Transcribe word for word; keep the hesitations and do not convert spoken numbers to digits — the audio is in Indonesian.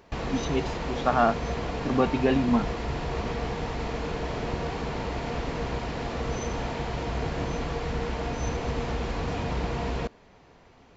bisnis usaha Serba tiga puluh lima.